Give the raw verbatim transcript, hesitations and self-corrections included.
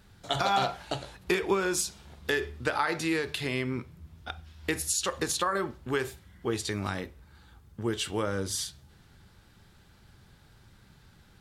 Uh, it was it, the idea came. It st- it started with Wasting Light, which was